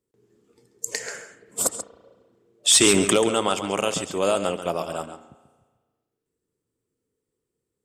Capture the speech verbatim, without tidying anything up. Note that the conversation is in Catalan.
S'hi inclou una masmorra situada en el clavegueram.